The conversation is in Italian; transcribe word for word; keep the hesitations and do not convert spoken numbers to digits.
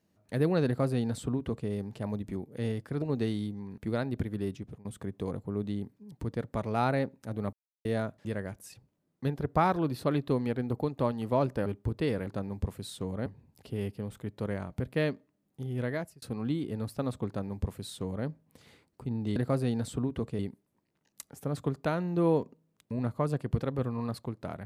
Ed è una delle cose in assoluto che che amo di più e credo uno dei, mhmm, più grandi privilegi per uno scrittore, quello di poter parlare ad una platea di ragazzi. Mentre parlo di solito mi rendo conto ogni volta del potere ascoltando un professore che che uno scrittore ha, perché i ragazzi sono lì e non stanno ascoltando un professore, quindi le cose in assoluto che stanno ascoltando una cosa che potrebbero non ascoltare.